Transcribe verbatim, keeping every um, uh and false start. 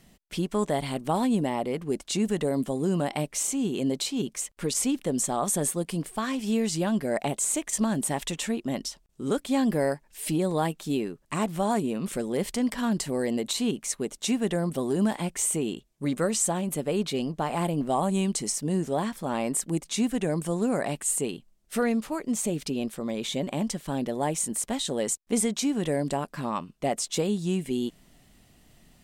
People that had volume added with Juvederm Voluma X C in the cheeks perceived themselves as looking five years younger at six months after treatment. Look younger, feel like you. Add volume for lift and contour in the cheeks with Juvederm Voluma X C. Reverse signs of aging by adding volume to smooth laugh lines with Juvederm Volure X C. For important safety information and to find a licensed specialist, visit Juvederm dot com. That's J U V